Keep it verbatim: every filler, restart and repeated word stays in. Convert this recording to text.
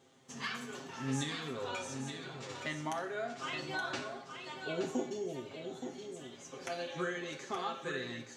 Noodles. Noodles. And Marta? I know. I know. Oh, oh, oh. Pretty confident.